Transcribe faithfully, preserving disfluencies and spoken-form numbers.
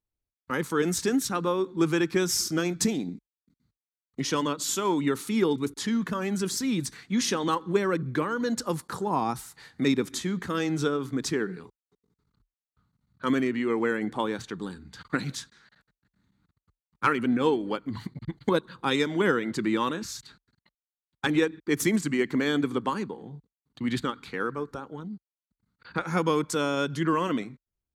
Right? For instance, how about Leviticus nineteen? You shall not sow your field with two kinds of seeds. You shall not wear a garment of cloth made of two kinds of material. How many of you are wearing polyester blend, right? I don't even know what, what I am wearing, to be honest. And yet, it seems to be a command of the Bible. Do we just not care about that one? How about uh, Deuteronomy